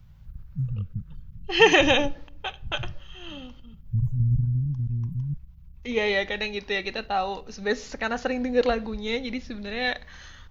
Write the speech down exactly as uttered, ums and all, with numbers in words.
Iya ya kadang gitu ya kita tahu sebenarnya karena sering denger lagunya jadi sebenarnya